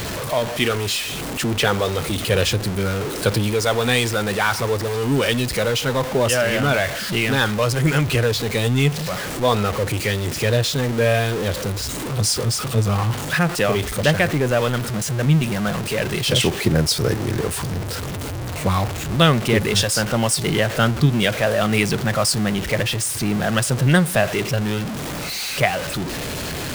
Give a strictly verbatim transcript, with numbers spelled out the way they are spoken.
a piramis csúcsán vannak így keresetükből. Tehát, hogy igazából nehéz lenne egy átlagot lemondani, hogy ennyit keresnek, akkor a ja, streamerek? Ja. Nem, az meg nem keresnek ennyit. Vannak, akik ennyit keresnek, de érted, az, az, az a hát ja, ritkaság. De hát igazából nem tudom, szerintem mindig ilyen nagyon kérdéses. Sok kilencvenegy millió forint. Wow. Nagyon kérdéses szerintem az, hogy egyáltalán tudnia kell-e a nézőknek azt, hogy mennyit keres egy streamer, mert szerintem nem feltétlenül kell tudni.